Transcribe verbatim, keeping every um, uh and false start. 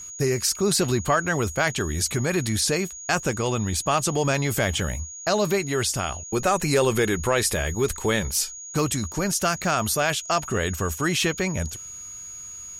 They exclusively partner with factories committed to safe, ethical, and responsible manufacturing. Elevate your style without the elevated price tag with Quince. Go to quince.com slash upgrade for free shipping and... Th-